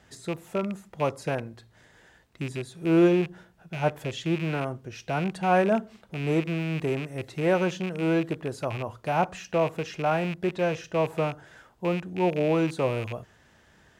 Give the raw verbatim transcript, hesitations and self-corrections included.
bis zu fünf Prozent. Dieses Öl hat verschiedene Bestandteile und neben dem ätherischen Öl gibt es auch noch Gerbstoffe, Schleimbitterstoffe und Ursolsäure.